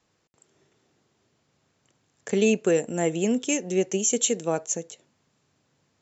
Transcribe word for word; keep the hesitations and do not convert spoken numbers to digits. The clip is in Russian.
клипы новинки две тысячи двадцать